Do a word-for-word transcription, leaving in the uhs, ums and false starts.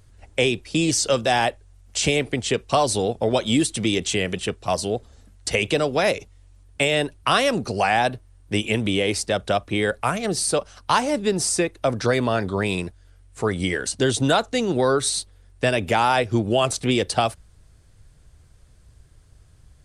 a piece of that championship puzzle, or what used to be a championship puzzle, taken away. And I am glad the N B A stepped up here. I am so I have been sick of Draymond Green for years. There's nothing worse than a guy who wants to be a tough